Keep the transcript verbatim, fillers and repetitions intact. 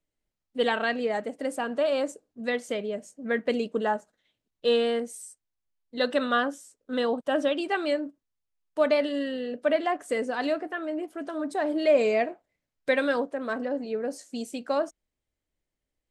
de la realidad estresante es ver series, ver películas. Es lo que más me gusta hacer y también por el, por el acceso. Algo que también disfruto mucho es leer, pero me gustan más los libros físicos.